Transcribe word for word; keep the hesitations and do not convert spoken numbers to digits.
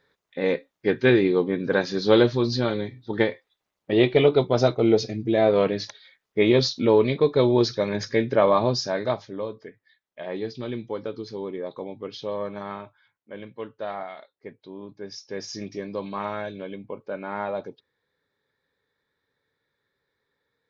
Eh, ¿qué te digo? Mientras eso le funcione, porque, oye, ¿qué es lo que pasa con los empleadores? Que ellos lo único que buscan es que el trabajo salga a flote. A ellos no le importa tu seguridad como persona, no le importa que tú te estés sintiendo mal, no le importa nada, que